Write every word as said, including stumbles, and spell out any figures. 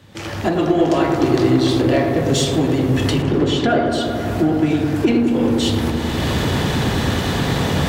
And the more likely it is that activists within particular states will be influenced